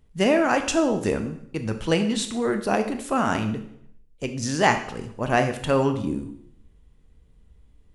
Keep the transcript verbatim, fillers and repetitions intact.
There I told them, in the plainest words I could find, exactly what I have told you.